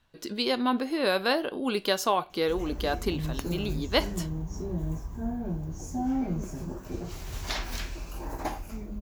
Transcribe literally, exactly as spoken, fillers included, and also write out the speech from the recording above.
Man behöver olika saker, olika tillfällen i livet.